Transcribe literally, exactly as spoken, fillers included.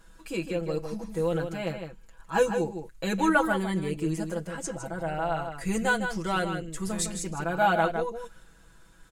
그렇게 얘기한 거예요. 구급 대원한테. 아이고 에볼라 관련한 얘기 의사들한테 하지 말아라. 괜한 불안 조성시키지 말아라 라고